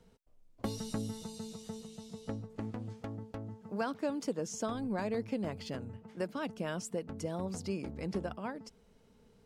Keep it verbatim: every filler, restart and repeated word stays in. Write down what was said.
Welcome to the Songwriter Connection, the podcast that delves deep into the art